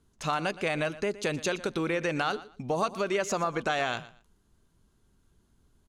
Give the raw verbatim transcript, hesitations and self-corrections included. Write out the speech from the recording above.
ਸਥਾਨਕ ਕੇਨਲ 'ਤੇ ਚੰਚਲ ਕਤੂਰੇ ਦੇ ਨਾਲ ਬਹੁਤ ਵਧੀਆ ਸਮਾਂ ਬਿਤਾਇਆ।